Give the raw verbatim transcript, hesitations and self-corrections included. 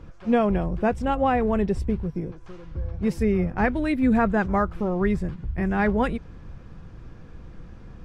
No, no, that's not why I wanted to speak with you. You see, I believe you have that mark for a reason, and I want you...